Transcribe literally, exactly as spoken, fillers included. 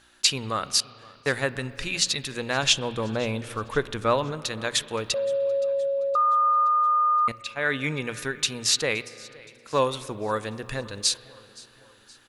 eighteen months, there had been pieced into the national domain for quick development and exploitation the entire union of thirteen states at the close of the War of Independence.